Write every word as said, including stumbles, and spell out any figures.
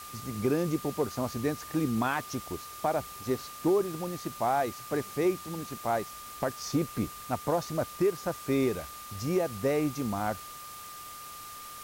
de grande proporção, acidentes climáticos, para gestores municipais, prefeitos municipais. Participe na próxima terça-feira, dia dez de março.